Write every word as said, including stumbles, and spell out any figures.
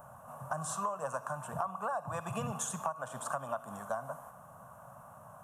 And slowly as a country, I'm glad we're beginning to see partnerships coming up in Uganda.